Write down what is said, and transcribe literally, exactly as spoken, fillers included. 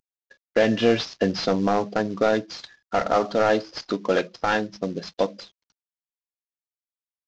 Rangers and some mountain guides are authorized to collect fines on the spot.